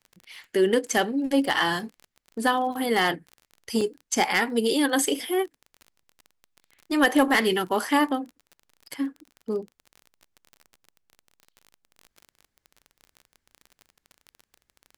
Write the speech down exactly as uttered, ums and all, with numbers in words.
Từ nước chấm với cả rau hay là thịt chả, mình nghĩ là nó sẽ khác. Nhưng mà theo bạn thì nó có khác không? Khác. Ừ.